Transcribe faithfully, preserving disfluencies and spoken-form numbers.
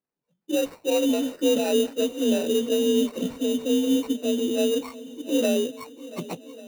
Mostrar más corales, personajes de administración con municipalidades rurales.